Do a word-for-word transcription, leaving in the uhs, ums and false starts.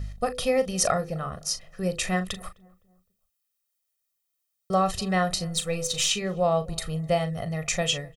What cared these Argonauts, who had tramped across lofty mountains, raised a sheer wall between them and their treasure?